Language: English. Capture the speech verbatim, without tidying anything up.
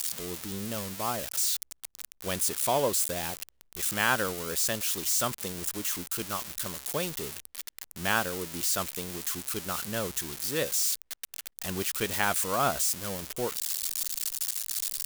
or being known by us. Whence it follows that, if matter were essentially something with which we could not become acquainted, matter would be something which we could not know to exist, and which could have for us no importance.